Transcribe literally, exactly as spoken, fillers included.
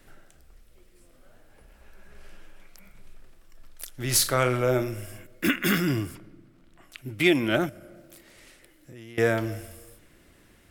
Vi skal begynne i